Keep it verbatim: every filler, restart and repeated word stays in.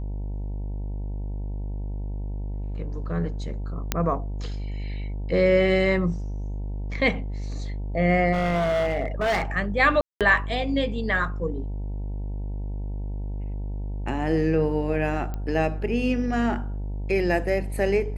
Che vocale c'è qua? Vabbè. Eh, eh, vabbè, andiamo con la N di Napoli. Allora, la prima e la terza lettera